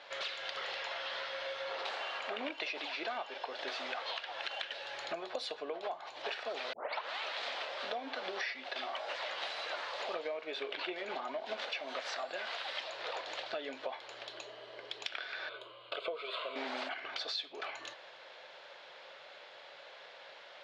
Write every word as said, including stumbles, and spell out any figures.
Un momento ci rigirà per cortesia. Non vi posso follow per favore. Don't do shit now. Ora abbiamo preso il game in mano, non facciamo cazzate, eh. Dagli un po'. Per favore ci risparmi minion, sono sicuro.